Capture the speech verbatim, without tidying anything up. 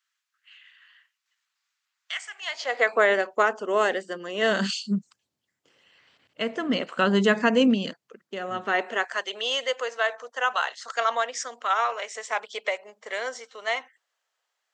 Essa minha tia que acorda quatro horas da manhã é também, é por causa de academia, porque ela vai pra academia e depois vai pro trabalho. Só que ela mora em São Paulo, aí você sabe que pega um trânsito, né?